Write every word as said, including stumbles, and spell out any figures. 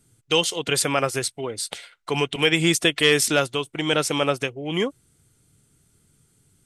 dos o tres semanas después. Como tú me dijiste que es las dos primeras semanas de junio.